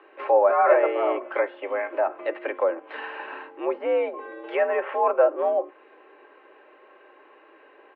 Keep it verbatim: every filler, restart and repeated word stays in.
О, это и красивая. Да, это прикольно. Музей Генри Форда, ну...